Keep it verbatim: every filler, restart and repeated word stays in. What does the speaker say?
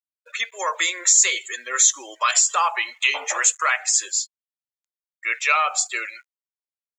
People are being safe in their school by stopping dangerous practices. Good job, student.